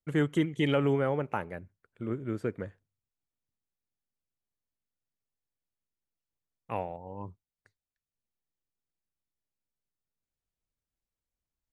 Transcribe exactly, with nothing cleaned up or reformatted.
ฟิลกินกินแล้วรู้ไหมว่ามันต่างกันรู้รู้สึกไหมอ๋อ